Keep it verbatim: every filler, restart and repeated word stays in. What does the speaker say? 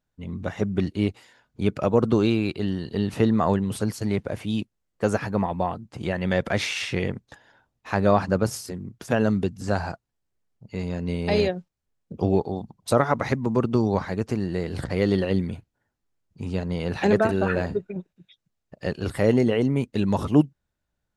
يعني بحب الايه، يبقى برضو ايه ال- الفيلم او المسلسل يبقى فيه كذا حاجة مع بعض، يعني ما يبقاش حاجة واحدة بس فعلا بتزهق يعني. ايوه. و- وبصراحة بحب برضو حاجات ال- الخيال العلمي، يعني انا الحاجات بعشق ال- حاجات الفيلم. الخيال العلمي المخلوط